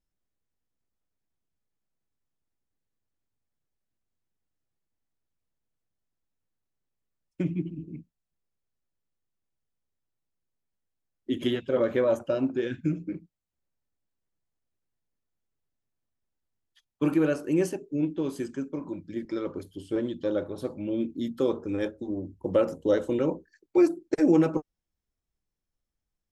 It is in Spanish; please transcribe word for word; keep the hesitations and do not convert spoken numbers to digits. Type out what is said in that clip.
Y que ya trabajé bastante. Porque verás, en ese punto, si es que es por cumplir, claro, pues tu sueño y toda la cosa, como un hito, tener tu, comprarte tu iPhone nuevo, pues tengo una